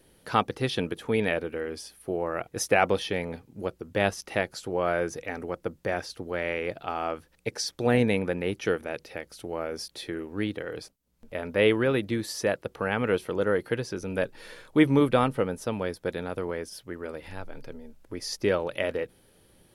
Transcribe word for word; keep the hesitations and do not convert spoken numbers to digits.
competition between editors for establishing what the best text was and what the best way of explaining the nature of that text was to readers. And they really do set the parameters for literary criticism that we've moved on from in some ways, but in other ways we really haven't. I mean, we still edit